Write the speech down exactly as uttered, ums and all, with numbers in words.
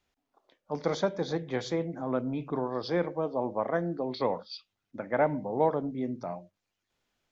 El traçat és adjacent a la microreserva del barranc dels Horts, de gran valor ambiental.